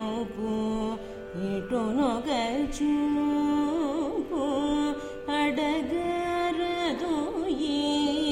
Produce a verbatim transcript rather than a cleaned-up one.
ఇటును గచు